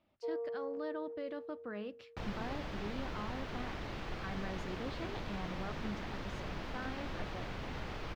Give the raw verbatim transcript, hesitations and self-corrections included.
Took a little bit of a break, but we are back. I'm Rosie Vision, and welcome to episode five of the